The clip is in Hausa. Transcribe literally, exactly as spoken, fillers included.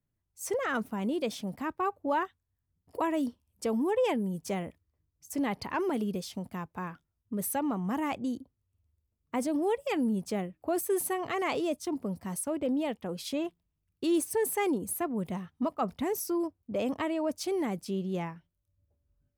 Suna amfani da shinkafa kuwa? Ƙwarai, jamhuriyar Nijar suna ta'ammali da shinkafa, musamman maraɗi. A jamhuriyar Nijar ko sun san ana iya cin funkaso da miyar taushe? I sun sani saboda maƙwabtansu da 'yan arewacin Najeriya.